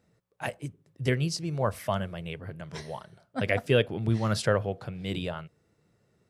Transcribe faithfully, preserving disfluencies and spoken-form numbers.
I, it, there needs to be more fun in my neighborhood, number one. Like, I feel like when we want to start a whole committee on